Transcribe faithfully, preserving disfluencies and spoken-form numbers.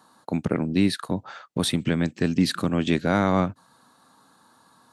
comprar un disco o simplemente el disco no llegaba.